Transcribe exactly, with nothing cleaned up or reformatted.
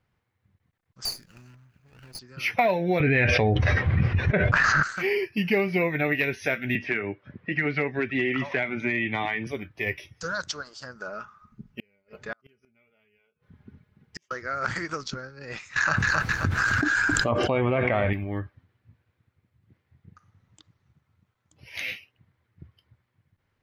What's he, um, what has he done? Oh, what an asshole. He goes over, now we get a seventy-two. He goes over at the eighty-sevens and eighty-nines. What a dick. They're not joining him, though. Yeah, like, he doesn't know that yet. He's like, oh, maybe they'll join me. Not playing with that guy anymore.